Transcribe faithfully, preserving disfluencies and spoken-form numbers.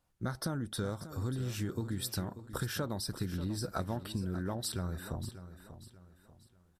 Martin Luther, religieux augustin, prêcha dans cette église avant qu'il ne lance la Réforme.